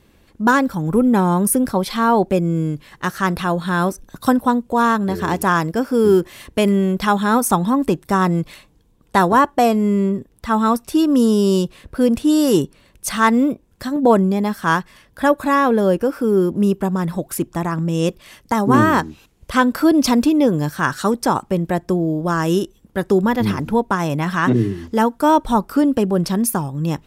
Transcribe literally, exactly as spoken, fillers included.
บ้านของรุ่นน้องซึ่งเขาเช่าเป็นอาคารทาวน์เฮาส์ค่อนข้างกว้างนะคะอาจารย์ก็คือเป็นทาวน์เฮาส์สองห้องติดกันแต่ว่าเป็นทาวน์เฮาส์ที่มีพื้นที่ชั้นข้างบนเนี่ยนะคะคร่าวๆเลยก็คือมีประมาณหกสิบตารางเมตรแต่ว่าทางขึ้นชั้นที่หนึ่งอะค่ะเขาเจาะเป็นประตูไว้ประตูมาตรฐานทั่วไปนะคะแล้วก็พอขึ้นไปบนชั้นสองเนี่ย